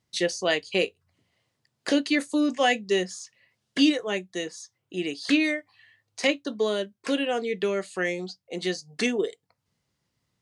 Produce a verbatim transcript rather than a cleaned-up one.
just like, hey, cook your food like this, eat it like this, eat it here, take the blood, put it on your door frames, and just do it.